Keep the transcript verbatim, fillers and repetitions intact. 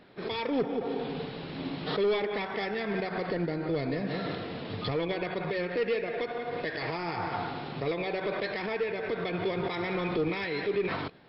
paruh keluar kakaknya mendapatkan bantuan ya. Kalau nggak dapat B L T dia dapat P K H. Kalau nggak dapat P K H dia dapat bantuan pangan non tunai itu di